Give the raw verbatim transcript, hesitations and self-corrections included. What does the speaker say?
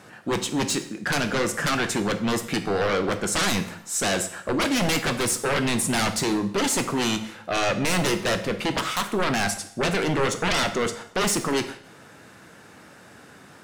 which which kind of goes counter to what most people or what the science says. Uh, what do you make of this ordinance now to basically uh, mandate that uh, people have to wear masks, whether indoors or outdoors, basically